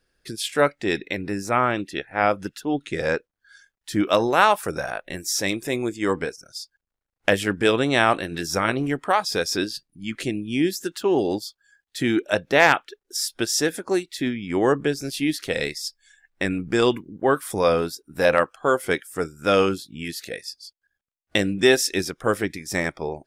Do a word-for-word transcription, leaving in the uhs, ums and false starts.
constructed and designed to have the toolkit to allow for that. And same thing with your business. As you're building out and designing your processes, you can use the tools to adapt specifically to your business use case and build workflows that are perfect for those use cases. And this is a perfect example